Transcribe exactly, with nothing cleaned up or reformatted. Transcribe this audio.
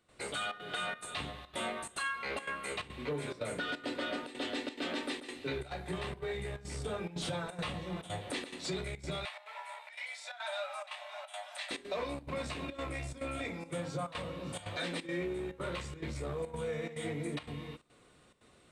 It goes just like this. Like a ray of sunshine, shines on oh, personal makes the lingers on and never slips away.